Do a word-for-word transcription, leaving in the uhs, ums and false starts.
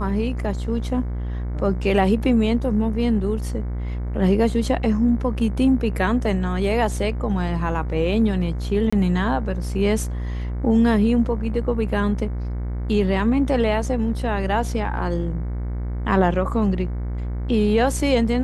ají, cachucha, porque el ají pimiento es más bien dulce. Pero el ají cachucha es un poquitín picante, no llega a ser como el jalapeño, ni el chile, ni nada, pero sí es un ají un poquitico picante y realmente le hace mucha gracia al, al arroz con gris. Y yo sí entiendo